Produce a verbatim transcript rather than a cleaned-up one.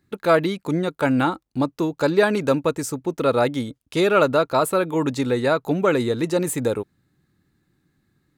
ಆರ್ಕಾಡಿ ಕುಂಞಕಣ್ಣ ಮತ್ತು ಕಲ್ಯಾಣಿ ದಂಪತಿ ಸುಪುತ್ರರಾಗಿ ಕೇರಳದ ಕಾಸರಗೋಡು ಜಿಲ್ಲೆಯ ಕುಂಬಳೆಯಲ್ಲಿ ಜನಿಸಿದರು.